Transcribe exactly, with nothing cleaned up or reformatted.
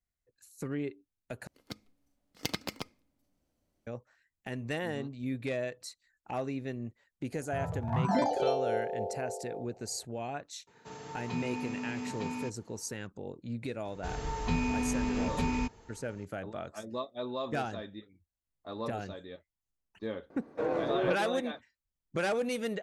three a and then mm-hmm. you get I'll even because I have to make the color and test it with the swatch, I make an actual physical sample. You get all that. I send it all to you for seventy-five bucks. I love I love Done. this idea. I love Done. this idea. Dude. I, I but I wouldn't like I... but I wouldn't even